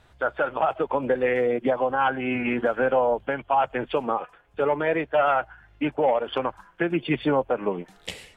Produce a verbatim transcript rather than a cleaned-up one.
ci ha salvato con delle diagonali davvero ben fatte, insomma se lo merita di cuore, sono felicissimo per lui.